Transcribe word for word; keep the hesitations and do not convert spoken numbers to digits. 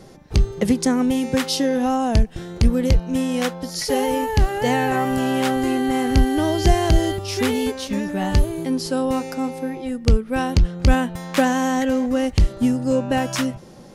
Every time he breaks your heart, you would hit me up and say that I'm the only man who knows how to treat you right. And so I comfort you, but right, right, right away you go back to